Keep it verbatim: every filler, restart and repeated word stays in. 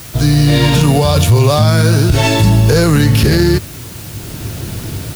These watchful eyes, every case.